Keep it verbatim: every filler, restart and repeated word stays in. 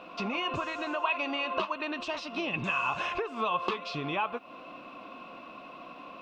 And then put it in the wagon and throw it in the trash again. Nah, this is all fiction. Y'all